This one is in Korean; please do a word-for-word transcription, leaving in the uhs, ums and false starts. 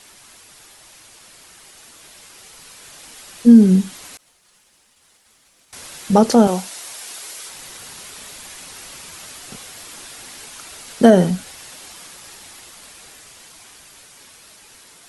음, 맞아요. 네.